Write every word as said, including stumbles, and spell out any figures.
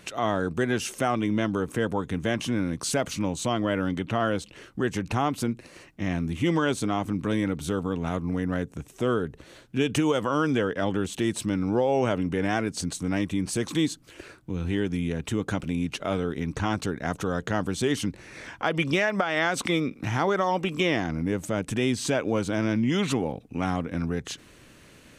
our British founding member of Fairport Convention and exceptional songwriter and guitarist Richard Thompson, and the humorous and often brilliant observer Loudon Wainwright the third. The two have earned their elder statesman role, having been at it since the nineteen sixties. We'll hear the uh, two accompany each other in concert after our conversation. I began by asking how it all began and if uh, today's set was an unusual Loud and Rich.